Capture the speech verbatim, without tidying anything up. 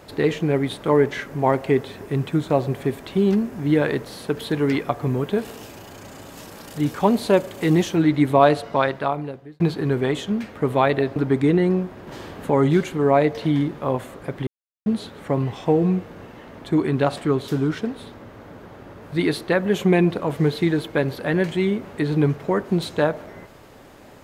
Stationary storage market in two thousand fifteen via its subsidiary Accomotive. The concept, initially devised by Daimler Business Innovation, provided the beginning for a huge variety of applications from home to industrial solutions. The establishment of Mercedes-Benz Energy is an important step